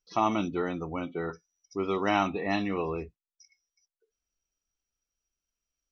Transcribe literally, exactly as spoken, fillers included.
common during the winter, with around annually.